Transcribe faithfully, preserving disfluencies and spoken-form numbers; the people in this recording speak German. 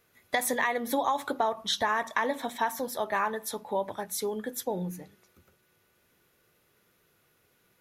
dass in einem so aufgebauten Staat alle Verfassungsorgane zur Kooperation gezwungen sind.